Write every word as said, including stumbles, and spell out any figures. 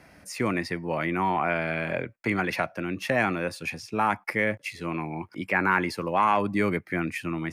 Se vuoi, no, ehm, prima le chat non c'erano, adesso c'è Slack, ci sono i canali solo audio che prima non ci sono mai